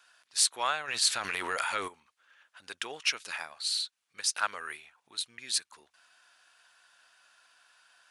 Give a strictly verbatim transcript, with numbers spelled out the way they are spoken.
The squire and his family were at home, and the daughter of the house, Miss Amory, was musical.